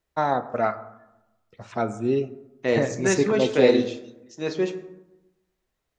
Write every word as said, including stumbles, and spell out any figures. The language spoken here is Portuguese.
Ah, pra, pra fazer. É, se Não nas sei como suas é que é férias. aí. Se nas suas.